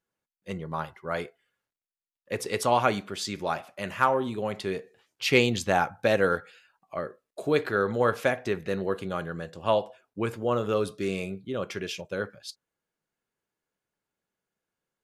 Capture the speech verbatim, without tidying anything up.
in your mind, right? It's it's all how you perceive life. And how are you going to change that better or quicker, more effective than working on your mental health, with one of those being, you know, a traditional therapist?